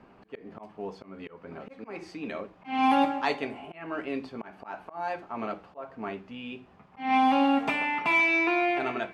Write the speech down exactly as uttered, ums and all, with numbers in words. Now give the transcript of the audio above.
Getting comfortable with some of the open notes. Pick my C note. I can hammer into my flat five. I'm going to pluck my D. And I'm going to